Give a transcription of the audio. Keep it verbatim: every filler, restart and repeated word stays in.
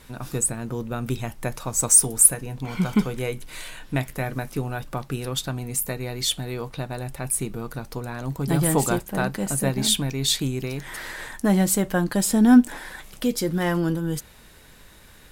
A közelmúltban vihetted haza, szó szerint mondtad, hogy egy megtermett jó nagy papírost, a miniszteri elismerő oklevelet, hát szívből gratulálunk, hogyan fogadtad az elismerés hírét. Nagyon szépen köszönöm. Kicsit megmondom, hogy